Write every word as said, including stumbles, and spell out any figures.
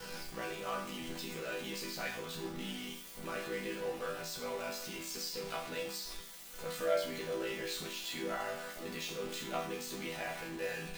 Running on the particular E S X i host will be migrated over, as well as the existing uplinks. But for us, we can later switch to our additional two uplinks that we have, and then